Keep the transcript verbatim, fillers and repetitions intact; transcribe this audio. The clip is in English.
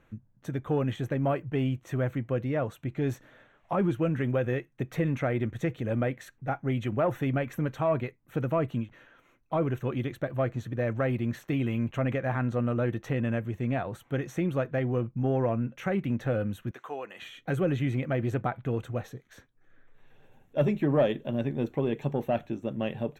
to the Cornish as they might be to everybody else, because I was wondering whether the tin trade in particular makes that region wealthy, makes them a target for the Vikings. I would have thought you'd expect Vikings to be there raiding, stealing, trying to get their hands on a load of tin and everything else. But it seems like they were more on trading terms with the Cornish, as well as using it maybe as a backdoor to Wessex. I think you're right. And I think there's probably a couple of factors that might help